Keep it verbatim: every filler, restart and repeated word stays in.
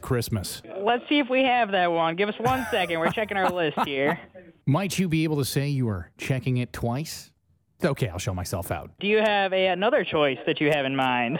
Christmas. Let's see if we have that one. Give us one second. We're checking our list here. Might you be able to say you were checking it twice? Okay, I'll show myself out. Do you have a, another choice that you have in mind?